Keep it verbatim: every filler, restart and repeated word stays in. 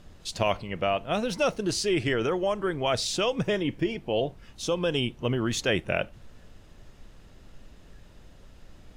It's talking about, oh, there's nothing to see here. They're wondering why so many people, so many, let me restate that.